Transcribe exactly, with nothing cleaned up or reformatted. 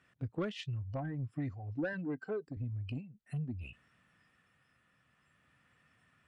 The question of buying freehold land recurred to him again and again.